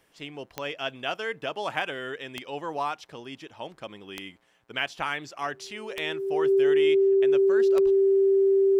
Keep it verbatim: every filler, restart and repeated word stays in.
Team will play another doubleheader in the Overwatch Collegiate Homecoming League. The match times are two and four thirty, and the first opponent